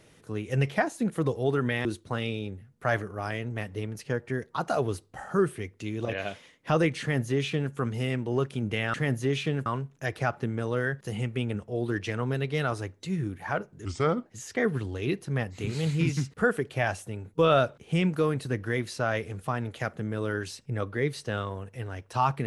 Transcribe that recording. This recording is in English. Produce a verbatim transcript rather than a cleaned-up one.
And the casting for the older man who's playing Private Ryan, Matt Damon's character, I thought was perfect, dude. Like yeah. how they transitioned from him looking down, transition at Captain Miller to him being an older gentleman again. I was like, dude, how did, is that? Is this guy related to Matt Damon? He's perfect casting. But him going to the gravesite and finding Captain Miller's, you know, gravestone and like talking